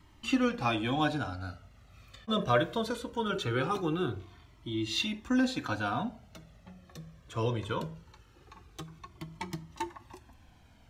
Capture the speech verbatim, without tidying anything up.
키를 다 이용하진 않아. 저는 바리톤 색소폰을 제외하고는 이 C 플랫이 가장 저음이죠.